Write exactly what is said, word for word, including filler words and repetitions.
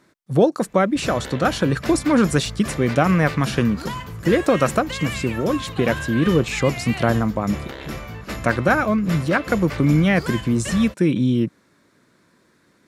Волков пообещал, что Даша легко сможет защитить свои данные от мошенников. Для этого достаточно всего лишь переактивировать счет в Центральном банке. Тогда он якобы поменяет реквизиты и